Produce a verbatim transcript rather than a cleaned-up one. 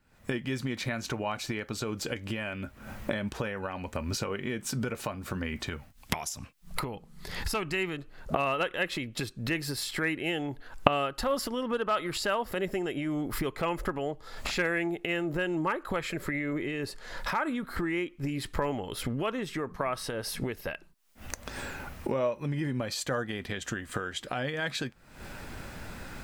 it gives me a chance to watch the episodes again and play around with them. So it's a bit of fun for me too. Awesome. Cool. So, David, uh, that actually just digs us straight in. Uh, tell us a little bit about yourself, anything that you feel comfortable sharing. And then my question for you is, how do you create these promos? What is your process with that? Well, let me give you my Stargate history first. I actually